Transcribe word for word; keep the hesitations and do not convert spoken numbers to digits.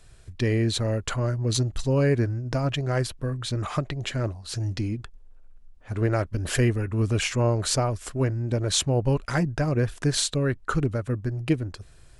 Days our time was employed in dodging icebergs and hunting channels, indeed. Had we not been favored with a strong south wind and a small boat, I doubt if this story could have ever been given to them.